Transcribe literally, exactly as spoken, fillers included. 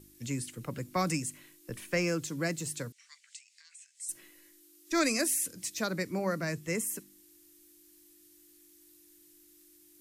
produced for public bodies that fail to register property assets. Joining us to chat a bit more about this,